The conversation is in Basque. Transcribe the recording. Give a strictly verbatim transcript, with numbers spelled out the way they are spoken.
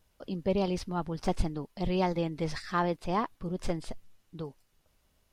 inperialismoa bultzatzen du, herrialdeen desjabetzea burutzen du.